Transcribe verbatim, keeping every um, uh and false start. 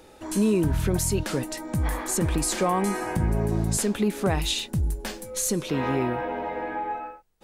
New from Secret. Simply strong, simply fresh, simply you.